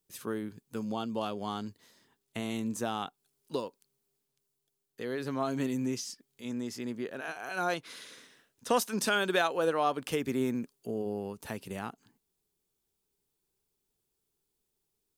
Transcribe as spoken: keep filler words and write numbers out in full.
through them one by one. And uh, look, there is a moment in this in this interview, and, and I tossed and turned about whether I would keep it in or take it out.